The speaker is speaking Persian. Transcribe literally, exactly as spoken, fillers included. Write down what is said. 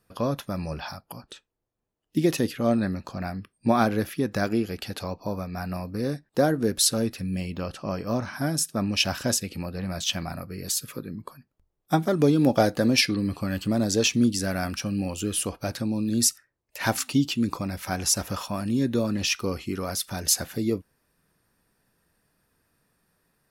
و ملحقات. دیگه تکرار نمی کنم. معرفی دقیق کتاب‌ها و منابع در وبسایت می دات آی آر هست و مشخصه که ما داریم از چه منابعی استفاده می‌کنیم. اول با یه مقدمه شروع می‌کنه که من ازش میگذرم چون موضوع صحبتمون نیست. تفکیک می‌کنه فلسفه خوانی دانشگاهی رو از فلسفه